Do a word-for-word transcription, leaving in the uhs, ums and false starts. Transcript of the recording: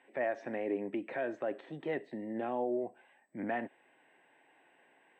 fascinating because, like, he gets no mental